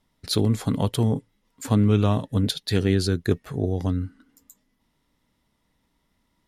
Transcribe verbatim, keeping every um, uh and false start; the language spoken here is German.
Sohn von Otto von Müller und Therese geb.